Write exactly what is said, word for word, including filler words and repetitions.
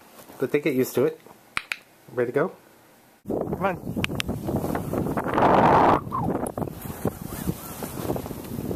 but they get used to it. Ready to go? Come on.